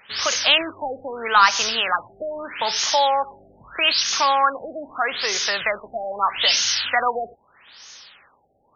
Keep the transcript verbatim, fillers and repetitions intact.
Put any protein you like in here, like beef or pork, fish, prawn, even tofu for a vegetarian option. That'll work